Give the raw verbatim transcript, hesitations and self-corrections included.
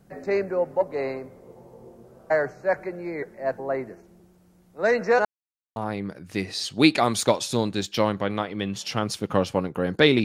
team to a ball game our second year at the latest. Time this week. I'm Scott Saunders, joined by ninety Min's transfer correspondent Graham Bailey.